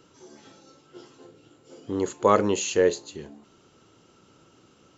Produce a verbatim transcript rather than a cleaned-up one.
не в парне счастье